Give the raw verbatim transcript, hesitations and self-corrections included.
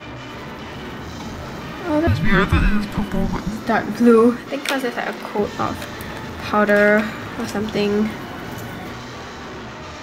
Oh, that's beautiful. This purple one. Dark blue. I think because it's like a coat of powder or something.